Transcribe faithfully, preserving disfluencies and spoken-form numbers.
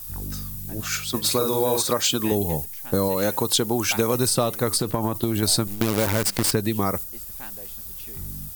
už jsem sledoval strašně dlouho. Jo, jako třeba už v devadesátkách se pamatuju, že jsem měl V H S ky s Eddie Murphy.